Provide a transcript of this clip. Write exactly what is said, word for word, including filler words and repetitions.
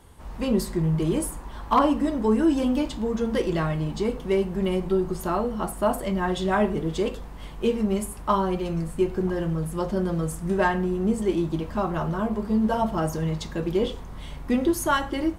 Venüs günündeyiz. Ay gün boyu Yengeç burcunda ilerleyecek ve güne duygusal, hassas enerjiler verecek. Evimiz, ailemiz, yakınlarımız, vatanımız, güvenliğimizle ilgili kavramlar bugün daha fazla öne çıkabilir. Gündüz saatleri